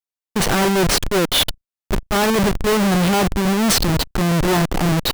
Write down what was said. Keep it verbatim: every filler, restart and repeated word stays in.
His eyelids twitched. The fire before him had for an instant gone black out.